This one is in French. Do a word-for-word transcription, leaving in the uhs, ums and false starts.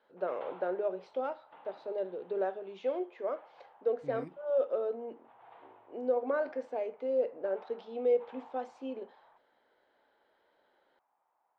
dans, dans leur histoire personnelle de, de la religion, tu vois. Donc c'est un Mhm. peu euh, n- normal que ça a été, entre guillemets, plus facile